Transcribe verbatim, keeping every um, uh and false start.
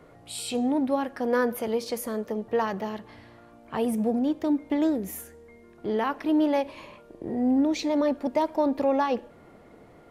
Și nu doar că n-a înțeles ce s-a întâmplat, dar a izbucnit în plâns. Lacrimile nu și le mai putea controla.